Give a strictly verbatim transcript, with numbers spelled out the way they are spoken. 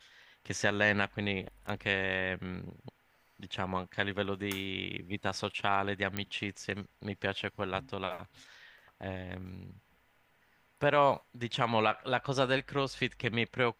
che si allena, quindi anche, mh, diciamo, anche a livello di vita sociale, di amicizie, mi piace quel lato là. Ehm, Però, diciamo, la, la cosa del CrossFit che mi preoccupa